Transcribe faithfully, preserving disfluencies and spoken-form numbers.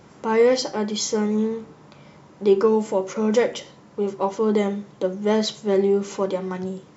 buyers are discerning. They go for project with offer them the best value for their money